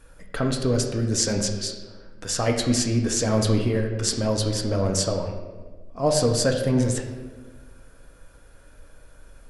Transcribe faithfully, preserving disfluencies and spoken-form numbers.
It comes to us through the senses, the sights we see, the sounds we hear, the smells we smell, and so on. Also, such things as